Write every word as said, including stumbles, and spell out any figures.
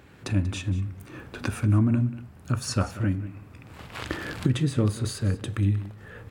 attention to the phenomenon of suffering, which is also said to be